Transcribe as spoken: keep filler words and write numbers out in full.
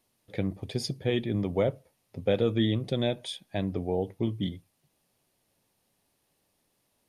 can participate in the web, the better the Internet and the world will be.